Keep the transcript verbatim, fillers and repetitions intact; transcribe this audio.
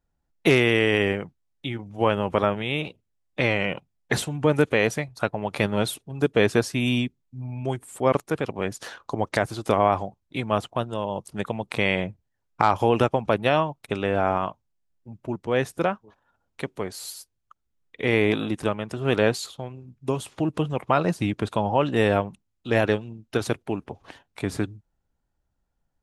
Eh, y bueno, para mí eh, es un buen D P S, o sea, como que no es un D P S así muy fuerte, pero pues como que hace su trabajo. Y más cuando tiene como que a Hold acompañado, que le da un pulpo extra, que pues eh, literalmente sus habilidades son dos pulpos normales y pues con Hold le da un- le daré un tercer pulpo, que es